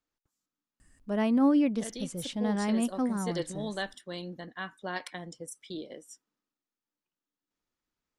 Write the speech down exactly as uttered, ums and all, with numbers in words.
But I know your disposition, and I make allowances. Considered more left-wing than Aflaq and his peers.